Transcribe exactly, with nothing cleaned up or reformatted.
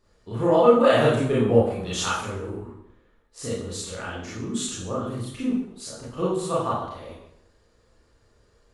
"Robert, where have you been walking this afternoon?" said Mister Andrews to one of his pupils at the close of a holiday.